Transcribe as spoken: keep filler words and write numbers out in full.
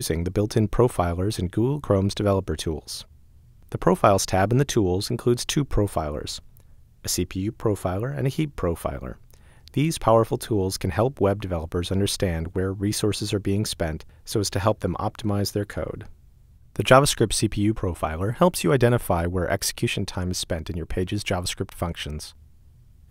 using the built-in profilers in Google Chrome's developer tools. The Profiles tab in the Tools includes two profilers, a C P U profiler and a heap profiler. These powerful tools can help web developers understand where resources are being spent so as to help them optimize their code. The JavaScript C P U profiler helps you identify where execution time is spent in your page's JavaScript functions.